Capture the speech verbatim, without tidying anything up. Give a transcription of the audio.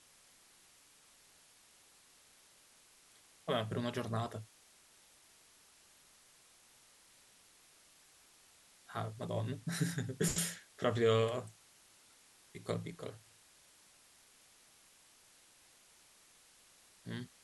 Vabbè, per una giornata. Ah, Madonna. Proprio piccola piccola. Mm.